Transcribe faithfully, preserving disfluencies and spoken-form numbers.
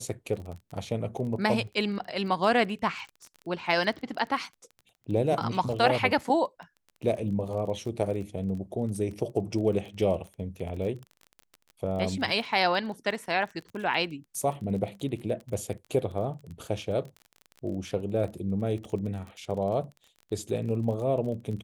أسكرها عشان أكون ما هي مطمن. الم المغارة دي تحت والحيوانات بتبقى تحت، لا لا ما ما مش اختار حاجة مغارة. فوق. لا المغارة شو تعريفها؟ إنه بكون زي ثقب جوا الأحجار، فهمتي علي؟ ف ماشي، ما أي حيوان مفترس هيعرف يدخله عادي. صح، ما أنا بحكي لك لا بسكرها بخشب وشغلات إنه ما يدخل منها حشرات، بس لأنه المغارة ممكن